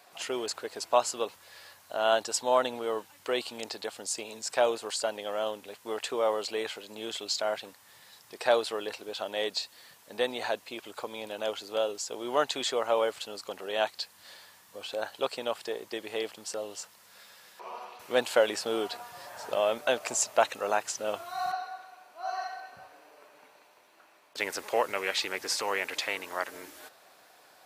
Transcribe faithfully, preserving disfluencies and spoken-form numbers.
through as quick as possible. And uh, this morning we were breaking into different scenes. Cows were standing around, like we were two hours later than usual starting. The cows were a little bit on edge, and then you had people coming in and out as well, so we weren't too sure how everything was going to react. But uh, lucky enough they, they behaved themselves. It went fairly smooth, so I'm, I can sit back and relax now. I think it's important that we actually make the story entertaining rather than